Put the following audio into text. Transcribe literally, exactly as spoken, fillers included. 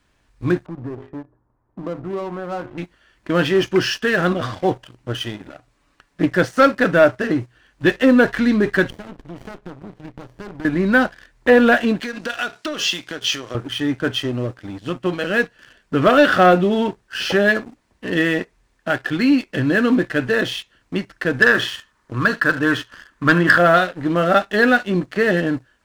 מקודשת. מדוע אומר רש"י? כיוון שיש פה שתי הנחות בשאלה. וכסל כדעתי, דאין הכלי מקדשן קדושת הגוף וכסל בלינה, אלא אם כן דעתו שיקדשנו הכלי. זאת אומרת, דבר אחד הוא שהכלי איננו מקדש, מתקדש, או מקדש, מניחה גמרא, אלא אם כן